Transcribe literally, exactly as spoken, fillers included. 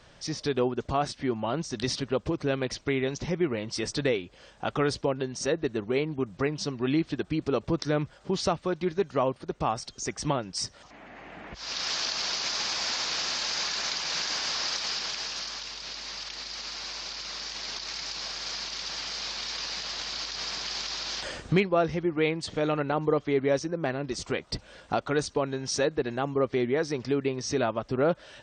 Persisted over the past few months, the district of Puttalam experienced heavy rains yesterday. Our correspondent said that the rain would bring some relief to the people of Puttalam who suffered due to the drought for the past six months. Meanwhile, heavy rains fell on a number of areas in the Mannar district. Our correspondent said that a number of areas including Silavathura,